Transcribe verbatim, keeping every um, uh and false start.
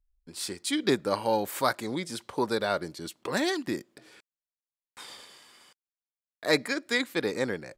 Shit, you did the whole fucking, we just pulled it out and just blamed it. A good thing for the internet.